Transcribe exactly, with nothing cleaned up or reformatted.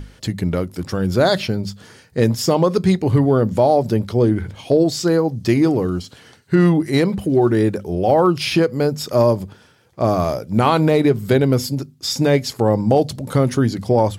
to conduct the transactions. And some of the people who were involved include wholesale dealers who imported large shipments of uh, non-native venomous snakes from multiple countries across